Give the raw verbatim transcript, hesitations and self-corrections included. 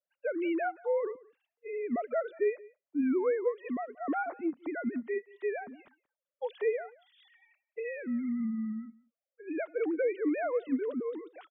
Termina por eh, marcarse, luego se marca más y finalmente se daña. O sea, eh, la pregunta que yo me hago siempre cuando